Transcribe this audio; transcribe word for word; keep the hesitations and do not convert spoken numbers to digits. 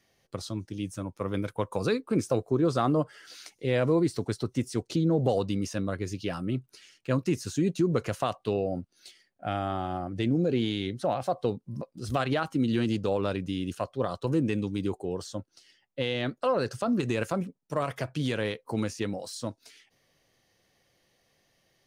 persone utilizzano per vendere qualcosa, e quindi stavo curiosando e avevo visto questo tizio Kino Body, mi sembra che si chiami, che è un tizio su YouTube che ha fatto uh, dei numeri, insomma ha fatto svariati milioni di dollari di, di fatturato vendendo un videocorso. E allora ho detto fammi vedere, fammi provare a capire come si è mosso.